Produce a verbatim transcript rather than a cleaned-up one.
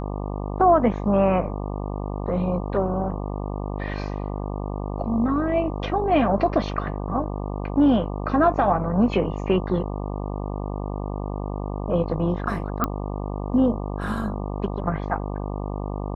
そうですね。えっと、こない、去年、一昨年かなに、金沢のにじゅういっ世紀、えっと、美術はい。館かなに行ってきました。